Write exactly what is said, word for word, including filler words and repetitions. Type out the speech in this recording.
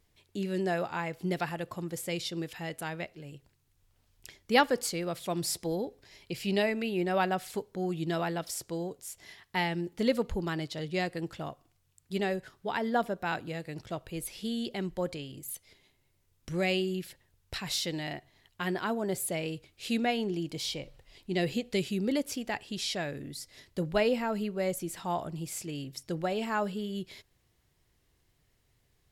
even though I've never had a conversation with her directly. The other two are from sport. If you know me, you know I love football, you know I love sports. Um, the Liverpool manager, Jurgen Klopp. You know, what I love about Jurgen Klopp is he embodies brave, passionate, and I want to say humane leadership. You know, the humility that he shows, the way how he wears his heart on his sleeves, the way how he